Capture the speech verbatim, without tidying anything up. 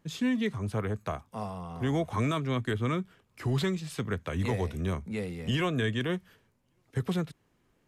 실기 강사를 했다. 아. 그리고 광남중학교에서는 교생 실습을 했다. 이거거든요. 예. 예, 예. 이런 얘기를 백 퍼센트